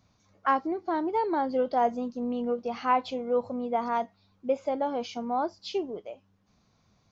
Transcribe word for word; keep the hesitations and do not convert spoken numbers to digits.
اکنون فهمیدم منظور تو از اینکه میگفتی هرچی رخ میدهد به صلاح شماست چی بوده.